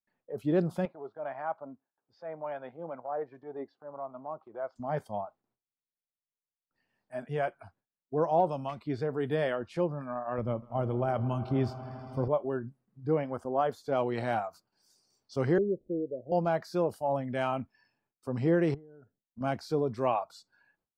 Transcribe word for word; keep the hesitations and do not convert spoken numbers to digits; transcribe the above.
If you didn't think it was going to happen the same way on the human, why did you do the experiment on the monkey? That's my thought. And yet, we're all the monkeys every day. Our children are, are, the, are the lab monkeys for what we're doing with the lifestyle we have. So here you see the whole maxilla falling down. From here to here, maxilla drops.